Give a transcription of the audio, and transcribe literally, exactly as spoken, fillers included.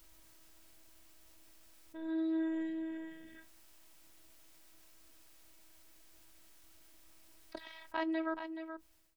I never, I never.